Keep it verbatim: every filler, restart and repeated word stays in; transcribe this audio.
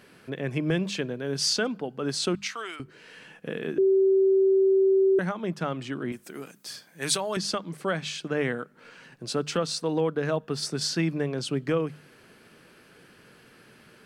And he mentioned it, and it's simple, but it's so true. Uh, how many times you read through it, there's always something fresh there. And so I trust the Lord to help us this evening as we go.